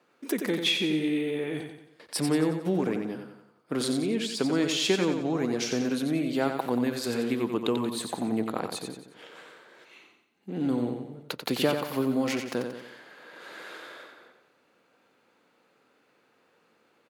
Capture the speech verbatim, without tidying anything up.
Таке чи... Це моє обурення. Розумієш? Це моє щире обурення, що я не розумію, як вони взагалі вибудовують цю комунікацію. Ну, тобто, як ви можете...